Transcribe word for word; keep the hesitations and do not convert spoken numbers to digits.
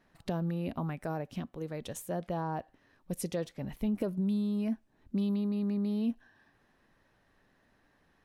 on me. Oh my God, I can't believe I just said that. What's the judge going to think of me? Me, me, me, me, me.